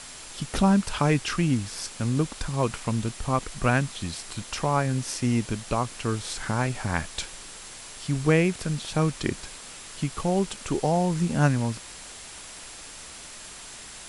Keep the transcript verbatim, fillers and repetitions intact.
He climbed high trees and looked out from the top branches to try and see the doctor's high hat. He waved and shouted. He called to all the animals.